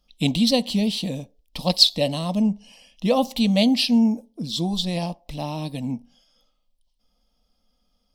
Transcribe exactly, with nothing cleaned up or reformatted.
In dieser Kirche, trotz der Narben, die oft die Menschen so sehr plagen.